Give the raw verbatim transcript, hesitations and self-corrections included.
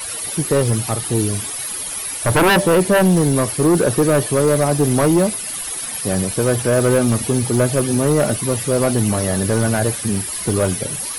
فاهم حرفيا. فطبعا ساعتها ان المفروض اسيبها شويه بعد الميه، يعني اسيبها شويه بدل ما تكون كلها شرب ميه، اسيبها شويه بعد الميه، يعني ده اللي انا عرفته من الست الوالده.